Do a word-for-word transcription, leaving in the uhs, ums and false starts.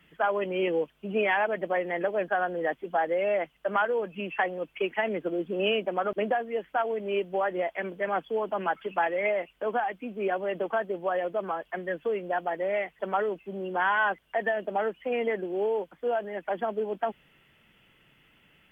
စာဝင်တွေကိုဒီနေရာကပဲဒီပိုင်းနဲ့လောက်ကိုစားလာနေတာဖြစ်ပါတယ်ကျမတို့ဒီဆိုင်ကိုထိခိုက်မယ်ဆိုလို့ရှိရင်ကျမတို့မိသားစုရဲ့စာဝင်တွေဘွားတွေအမ်တမဆိုးတော့မှာဖြစ်ပါတယ်ဒုက္ခအတိအကျရောက်တဲ့ဒုက္ခတွေဘွားရောက်တော့မှာအမ်တဆိုးရင်ကြပါတယ်ကျမတို့ကူညီမှာအဲ့ဒါကျမတို့ဆင်းရဲတဲ့လူကိုအစိုးရနဲ့ဆောက်ရှောက်ပေးဖို့တောင်း